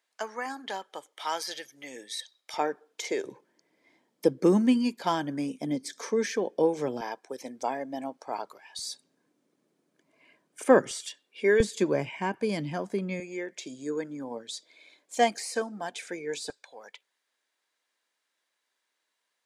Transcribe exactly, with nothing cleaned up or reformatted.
A Roundup of Positive News, Part two. The Booming Economy and its Crucial Overlap with Environmental Progress. First, here's to a happy and healthy new year to you and yours. Thanks so much for your support.